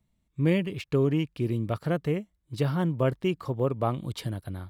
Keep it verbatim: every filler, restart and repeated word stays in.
ᱢᱮᱰᱥᱴᱳᱨᱤ ᱠᱤᱨᱤᱧ ᱵᱟᱠᱷᱨᱟᱛᱮ ᱡᱟᱦᱟᱸᱱ ᱵᱟᱹᱲᱛᱤ ᱠᱷᱚᱵᱚᱨ ᱵᱟᱝ ᱩᱪᱷᱟᱹᱱ ᱟᱠᱟᱱᱟ ᱾